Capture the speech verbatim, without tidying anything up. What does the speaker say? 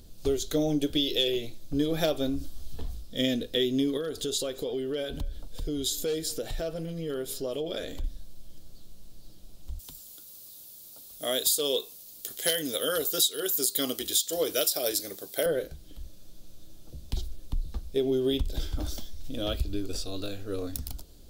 there's going to be a new heaven and a new earth, just like what we read, whose face the heaven and the earth fled away. Alright, so preparing the earth, this earth is going to be destroyed. That's how he's going to prepare it. If we read, you know, I could do this all day, really.